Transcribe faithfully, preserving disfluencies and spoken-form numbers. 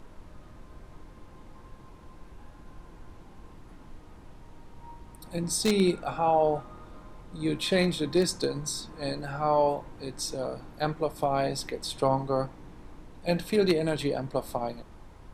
and see how you change the distance and how it uh, amplifies, gets stronger, and feel the energy amplifying it.